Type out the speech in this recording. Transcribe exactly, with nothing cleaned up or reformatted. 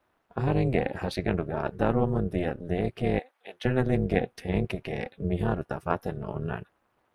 އަހަރެންގެ ހަށިގަނޑުގައި ދަރުވަމުން ދިޔަ ލޭކޭ އެޑްރެނަލިންގެ ޓޭންކެކޭ މިހާރު ތަފާތެއް ނޯންނާނެ